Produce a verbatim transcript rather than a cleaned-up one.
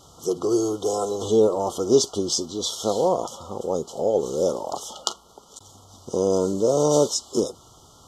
the glue down in here off of this piece that just fell off. I'll wipe all of that off. And that's it.